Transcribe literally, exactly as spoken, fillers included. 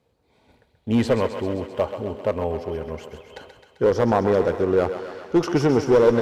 Niin sanottu uutta, uutta nousua ja nostetta. Joo, samaa mieltä kyllä. Ja yksi kysymys vielä ennen